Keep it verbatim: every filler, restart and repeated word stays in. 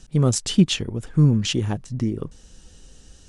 He must teach her with whom she had to deal.